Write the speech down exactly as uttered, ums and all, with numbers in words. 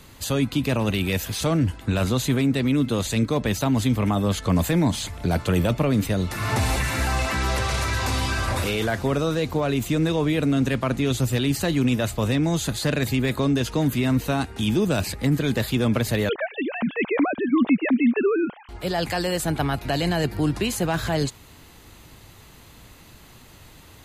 Soy Quique Rodríguez. Son las dos y veinte minutos. En COPE estamos informados. Conocemos la actualidad provincial. El acuerdo de coalición de gobierno entre Partido Socialista y Unidas Podemos se recibe con desconfianza y dudas entre el tejido empresarial. El alcalde de Santa Magdalena de Pulpí se baja el